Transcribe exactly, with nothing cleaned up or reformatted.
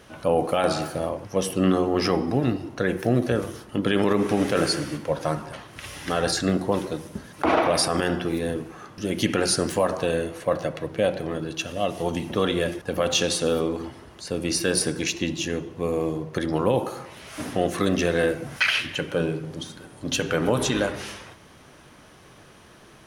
ca ocazie, că a fost un, un joc bun, trei puncte. În primul rând, punctele sunt importante. Mai ales ținând cont că clasamentul e... Echipele sunt foarte, foarte apropiate una de cealaltă. O victorie te face să, să visezi, să câștigi primul loc. O înfrângere începe, începe emoțiile.